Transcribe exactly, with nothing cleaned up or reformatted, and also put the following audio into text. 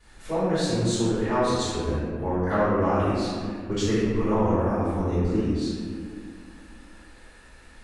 Foreigners seem sort of houses for them, or outer bodies, which they can put on or off when they please.